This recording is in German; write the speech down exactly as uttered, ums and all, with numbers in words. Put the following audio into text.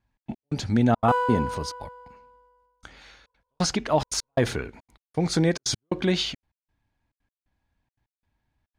und Mineralien versorgen. Doch es gibt auch Zweifel. Funktioniert es wirklich?